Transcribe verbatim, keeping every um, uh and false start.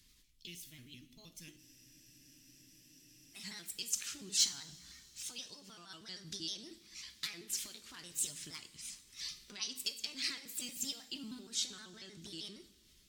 is very important. Health is crucial for your overall well-being and for the quality of life, right? It enhances your emotional well-being,